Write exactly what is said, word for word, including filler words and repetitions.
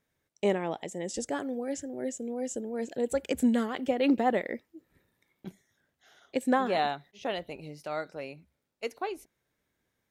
in our lives, and it's just gotten worse and worse and worse and worse, and it's like it's not getting better. It's not. Yeah, I'm trying to think historically. It's quite